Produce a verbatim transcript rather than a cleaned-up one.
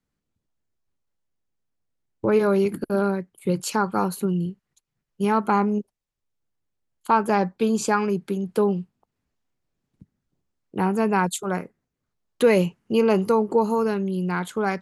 我有一个诀窍告诉你，你要把米放在冰箱里冰冻，然后再拿出来。对，你冷冻过后的米拿出来